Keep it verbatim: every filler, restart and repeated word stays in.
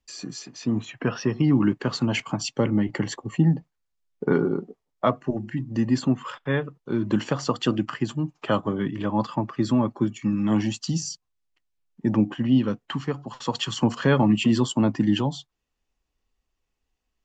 c'est c'est- c'est une super série où le personnage principal, Michael Scofield, euh, a pour but d'aider son frère, euh, de le faire sortir de prison, car euh, il est rentré en prison à cause d'une injustice. Et donc lui, il va tout faire pour sortir son frère en utilisant son intelligence.